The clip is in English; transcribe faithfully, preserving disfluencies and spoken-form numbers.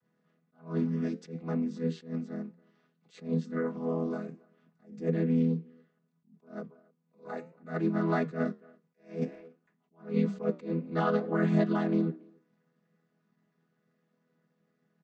Not only do they take my musicians and change their whole like identity, but like not even like a, hey, why are you fucking, now that we're headlining,